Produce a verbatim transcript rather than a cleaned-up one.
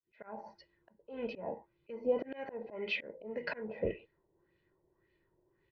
Trust of India is yet another venture in the country.